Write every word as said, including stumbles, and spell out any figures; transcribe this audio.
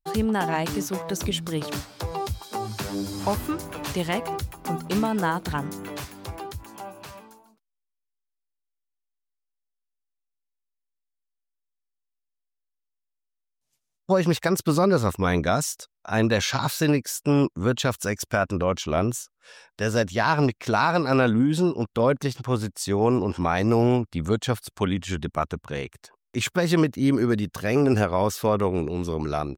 Rimna Reike sucht das Gespräch. Offen, direkt und immer nah dran. Freue ich mich ganz besonders auf meinen Gast, einen der scharfsinnigsten Wirtschaftsexperten Deutschlands, der seit Jahren mit klaren Analysen und deutlichen Positionen und Meinungen die wirtschaftspolitische Debatte prägt. Ich spreche mit ihm über die drängenden Herausforderungen in unserem Land.